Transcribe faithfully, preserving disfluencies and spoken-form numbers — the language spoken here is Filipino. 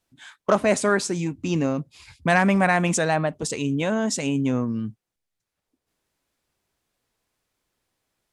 professor sa U P, no? Maraming maraming salamat po sa inyo, sa inyong